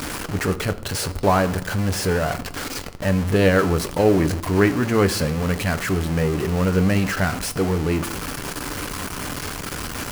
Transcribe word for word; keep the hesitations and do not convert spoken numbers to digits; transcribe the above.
which were kept to supply the commissariat, and there was always great rejoicing when a capture was made in one of the many traps that were laid